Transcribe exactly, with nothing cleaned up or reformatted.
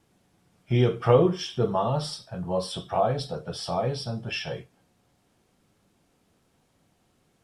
He approached the mass and was surprised at the size and the shape.